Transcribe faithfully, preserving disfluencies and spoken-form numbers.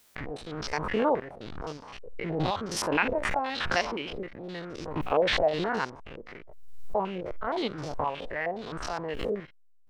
Ganz genau wissen. Und in noch nicht so langer Zeit spreche ich mit ihnen über Baustellen meiner Landespolitik. Und eine dieser Baustellen, und zwar eine